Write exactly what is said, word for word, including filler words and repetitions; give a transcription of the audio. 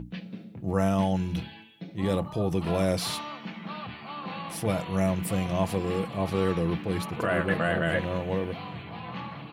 round, you got to pull the glass flat round thing off of the off of there to replace the right, right, right, right, or whatever.